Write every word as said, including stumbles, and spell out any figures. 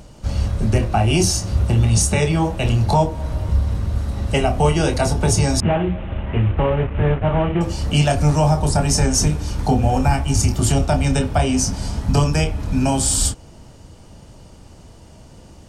del país, el ministerio, el INCOP, el apoyo de Casa Presidencial en todo este desarrollo y la Cruz Roja Costarricense como una institución también del país donde nos